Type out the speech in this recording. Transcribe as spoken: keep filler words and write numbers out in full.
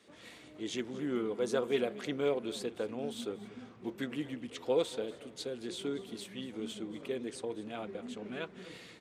Et j'ai voulu réserver la primeur de cette annonce au public du beach cross, à toutes celles et ceux qui suivent ce week-end extraordinaire à Berck-sur-Mer.